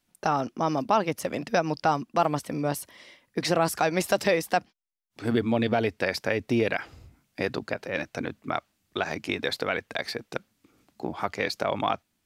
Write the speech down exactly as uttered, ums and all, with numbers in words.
Tämä on maailman palkitsevin työ, mutta tämä on varmasti myös yksi raskaimmista töistä. Hyvin moni välittäjistä ei tiedä etukäteen, että nyt mä lähden kiinteistövälittäjäksi, että kun hakee sitä omaa